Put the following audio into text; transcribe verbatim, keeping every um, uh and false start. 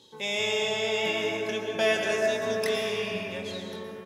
entre pedras e rodelas,